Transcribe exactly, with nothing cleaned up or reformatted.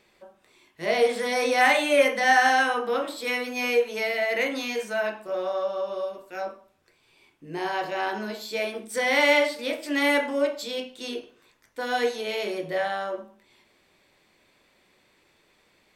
Hej, že ja je dal, bom še v nej vierne zakochal. Na Ганущенце śliczne buciki, kto je dał.